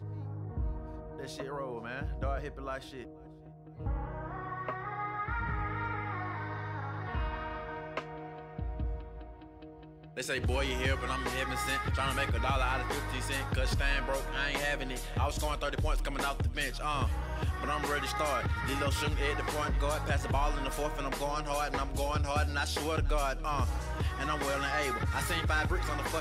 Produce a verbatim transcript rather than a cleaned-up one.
That shit roll, man. Dog hippie like shit. They say, boy, you here, but I'm heaven sent. Tryna make a dollar out of fifty cent. Cause stand broke, I ain't having it. I was scoring thirty points coming off the bench, uh. But I'm ready to start. These little shooting at the point guard. Pass the ball in the fourth and I'm going hard. And I'm going hard and I swear to God, uh. And I'm well and able. I seen five bricks on the fucking